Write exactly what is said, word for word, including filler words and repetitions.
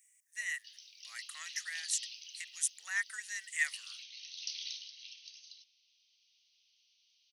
Then, by contrast, it was blacker than ever.